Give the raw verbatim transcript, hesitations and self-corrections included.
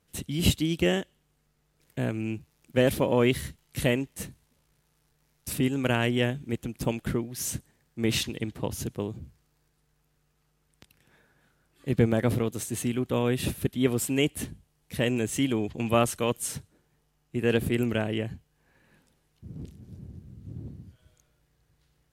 einsteigen, ähm, wer von euch kennt die Filmreihe mit dem Tom Cruise, Mission Impossible? Ich bin mega froh, dass der Silu da ist. Für die, die es nicht kennen, Silu, um was geht es in dieser Filmreihe?